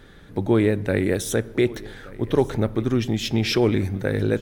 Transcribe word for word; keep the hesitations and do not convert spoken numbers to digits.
Pogoj je, da je vsaj pet otrok na podružnični šoli, da je le